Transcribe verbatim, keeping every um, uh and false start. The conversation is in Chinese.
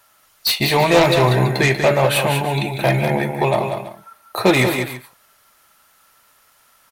其中酿酒人队搬到圣路易改名为布朗，克里夫